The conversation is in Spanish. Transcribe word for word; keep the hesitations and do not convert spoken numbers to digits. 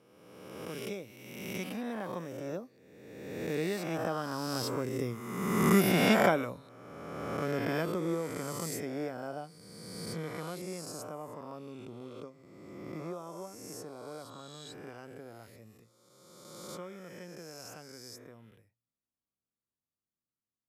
¿Por qué? ¿De quién era cometido? Pero ellos gritaban aún más fuerte: ¡crucifícalo! Cuando Pilato vio que no conseguía nada, sino que más bien se estaba formando un tumulto, pidió agua y se lavó las manos delante de la gente. Soy inocente de la sangre de este hombre.